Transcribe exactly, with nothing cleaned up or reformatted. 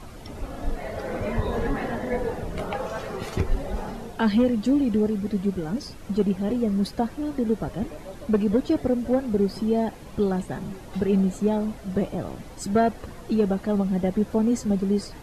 Akhir Juli dua ribu tujuh belas jadi hari yang mustahil dilupakan bagi bocah perempuan berusia belasan berinisial B L, sebab ia bakal menghadapi vonis majelis